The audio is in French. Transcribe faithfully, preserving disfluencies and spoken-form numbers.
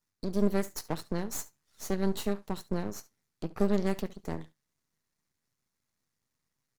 Idinvest Partners, Seventure Partners et Corelia Capital.